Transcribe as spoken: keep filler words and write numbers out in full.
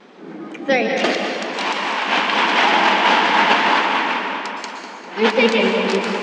Three. I'm thinking.